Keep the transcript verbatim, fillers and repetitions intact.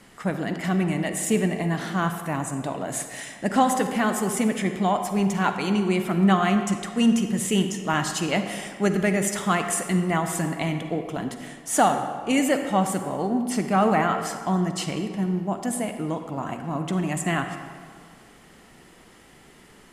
equivalent coming in at seven and a half thousand dollars. The cost of council cemetery plots went up anywhere from nine to twenty percent last year, with the biggest hikes in Nelson and Auckland. So, is it possible to go out on the cheap, and what does that look like? Well, joining us now